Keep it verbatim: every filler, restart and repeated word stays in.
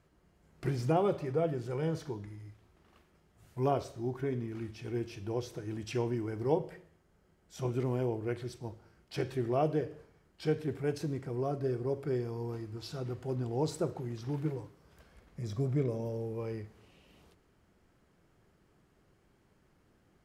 priznavati i dalje Zelenskog i vlast u Ukrajini ili će reći dosta, ili će ovi u Evropi. S obzirom, evo, rekli smo, četiri vlade, četiri predsjednika vlade Evrope je ovaj, do sada podnelo ostavku i izgubilo, izgubilo ovaj,